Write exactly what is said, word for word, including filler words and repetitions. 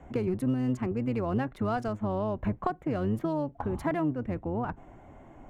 그러니까 요즘은 장비들이 워낙 좋아져서 백 커트 연속 그 촬영도 되고